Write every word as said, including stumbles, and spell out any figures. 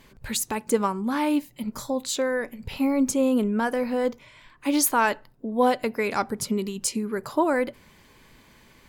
perspective on life and culture and parenting and motherhood. I just thought, what a great opportunity to record.